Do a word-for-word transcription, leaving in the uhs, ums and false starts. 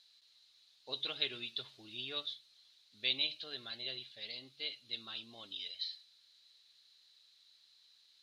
Otros eruditos judíos ven esto de manera diferente de Maimónides.